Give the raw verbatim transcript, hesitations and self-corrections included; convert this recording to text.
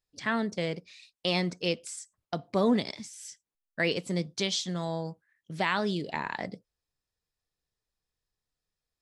talented, and it's a bonus, right? It's an additional value add.